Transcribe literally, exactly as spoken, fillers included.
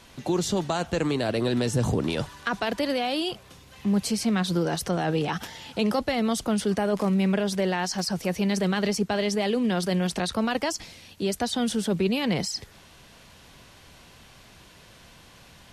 El curso va a terminar en el mes de junio. A partir de ahí, muchísimas dudas todavía. En COPE hemos consultado con miembros de las asociaciones de madres y padres de alumnos de nuestras comarcas y estas son sus opiniones.